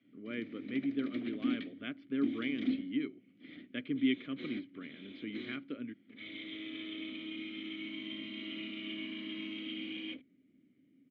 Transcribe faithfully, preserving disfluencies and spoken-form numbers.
way, but maybe they're unreliable. That's their brand to you. That can be a company's brand, and so you have to under.